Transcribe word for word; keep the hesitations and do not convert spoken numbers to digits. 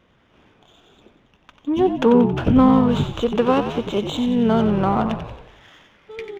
ютуб новости двадцать один ноль ноль.